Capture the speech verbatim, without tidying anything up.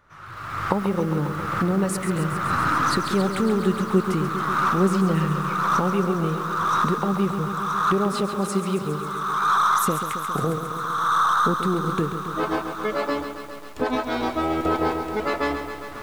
Environnement, non masculin, ce qui entoure de tous côtés, voisinage, environné, de environ, de l'ancien français vireux, cercle, rond, autour de.